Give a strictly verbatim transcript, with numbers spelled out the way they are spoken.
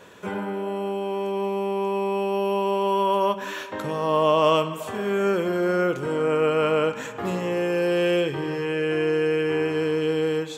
Komm, führe mich.